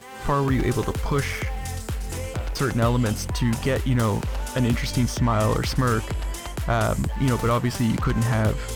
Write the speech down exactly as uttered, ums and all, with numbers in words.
far were you able to push certain elements to get, you know, an interesting smile or smirk, um, you know, but obviously you couldn't have